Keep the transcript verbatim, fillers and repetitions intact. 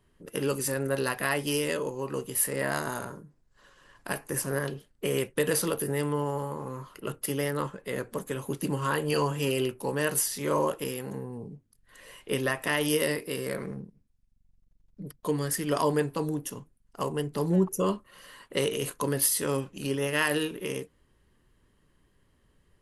en lo que se anda en la calle o lo que sea artesanal. Eh, pero eso lo tenemos los chilenos eh, porque en los últimos años el comercio en, en la calle, eh, ¿cómo decirlo?, aumentó mucho. Aumentó mucho. Eh, es comercio ilegal. eh,